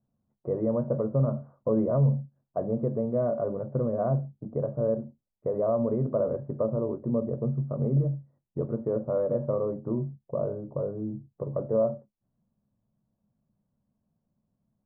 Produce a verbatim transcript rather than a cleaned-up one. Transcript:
¿Qué digamos esta persona? O digamos, alguien que tenga alguna enfermedad y quiera saber qué día va a morir para ver si pasa los últimos días con su familia. Yo prefiero saber eso, bro. ¿Y tú? ¿Cuál, cuál, por cuál te vas?